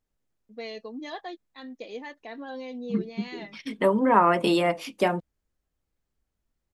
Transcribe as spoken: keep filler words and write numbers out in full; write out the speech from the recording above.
về cũng nhớ tới anh chị hết, cảm ơn em nhiều nha. Đúng rồi thì uh, chồng